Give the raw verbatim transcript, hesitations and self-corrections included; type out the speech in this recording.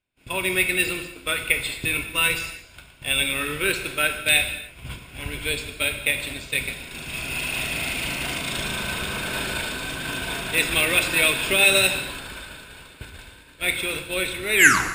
holding mechanisms, the boat catch is still in place, and I'm going to reverse the boat back and reverse the boat catch in a second. Here's my rusty old trailer. Make sure the boys are ready.